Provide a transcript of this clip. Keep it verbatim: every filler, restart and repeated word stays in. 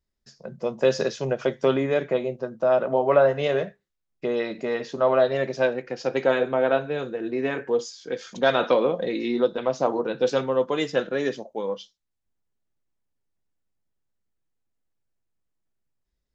Entonces es un efecto líder que hay que intentar, como bola de nieve, que, que es una bola de nieve que se, hace, que se hace cada vez más grande, donde el líder pues es, gana todo y, y los demás se aburren. Entonces el Monopoly es el rey de esos juegos.